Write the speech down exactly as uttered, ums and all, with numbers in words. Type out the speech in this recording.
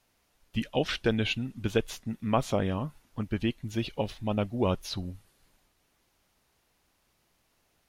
Die Aufständischen besetzten Masaya und bewegten sich auf Managua zu.